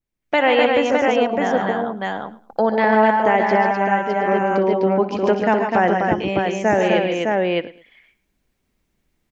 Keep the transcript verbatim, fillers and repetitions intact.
Pero ahí Pero ahí empezó empezó, como empezó como una, una, una una batalla de batalla de pronto un pronto un poquito poquito campal, campal, eh, saber, saber saber